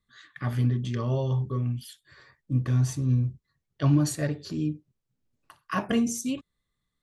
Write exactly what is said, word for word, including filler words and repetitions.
a venda de órgãos. Então, assim, é uma série que, a princípio,